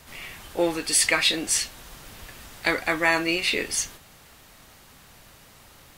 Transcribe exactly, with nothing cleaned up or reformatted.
all the discussions ar- around the issues.